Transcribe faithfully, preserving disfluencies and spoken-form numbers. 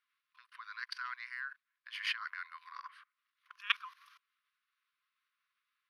Hopefully the next sound you hear is your shotgun going off. Take 'em.